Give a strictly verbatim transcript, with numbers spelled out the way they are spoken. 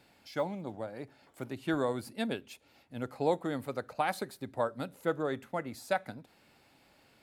shown the way for the hero's image. In a colloquium for the classics department, February twenty-second,